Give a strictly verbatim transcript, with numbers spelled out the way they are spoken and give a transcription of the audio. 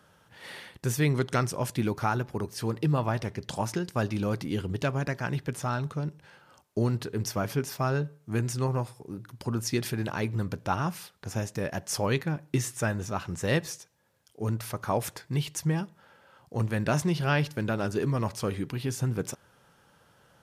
Deswegen wird ganz oft die lokale Produktion immer weiter gedrosselt, weil die Leute ihre Mitarbeiter gar nicht bezahlen können. Und im Zweifelsfall werden sie nur noch produziert für den eigenen Bedarf. Das heißt, der Erzeuger isst seine Sachen selbst und verkauft nichts mehr. Und wenn das nicht reicht, wenn dann also immer noch Zeug übrig ist, dann wird es